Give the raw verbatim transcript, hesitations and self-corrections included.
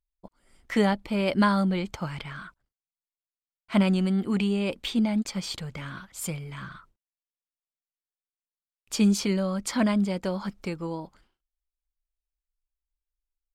그 앞에 마음을 토하라. 하나님은 우리의 피난처시로다. 셀라. 진실로 천한 자도 헛되고